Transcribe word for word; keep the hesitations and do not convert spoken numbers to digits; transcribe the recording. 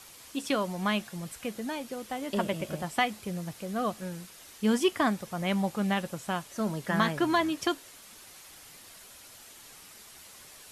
衣装もマイクもつけてない状態で食べてくださいっていうのだけど、ええええ、うん、よじかんとかの演目になるとさ、そうもいかない、幕間にちょっと